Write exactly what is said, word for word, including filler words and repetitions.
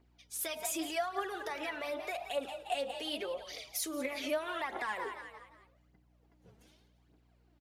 Se exilió voluntariamente en Epiro, su región natal.